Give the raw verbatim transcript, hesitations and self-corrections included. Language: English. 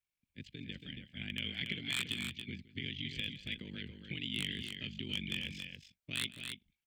It's been different, and I know I could imagine because you said it's like over twenty years of doing this. Like, like